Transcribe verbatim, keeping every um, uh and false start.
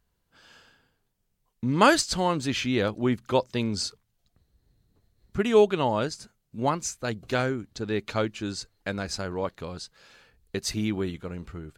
Most times this year, we've got things pretty organised once they go to their coaches and they say, right, guys, it's here where you've got to improve.